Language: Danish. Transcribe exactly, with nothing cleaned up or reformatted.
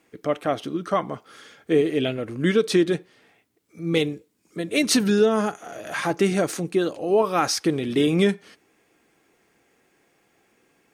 podcastet udkommer, øh, eller når du lytter til det. Men, men indtil videre har det her fungeret overraskende længe.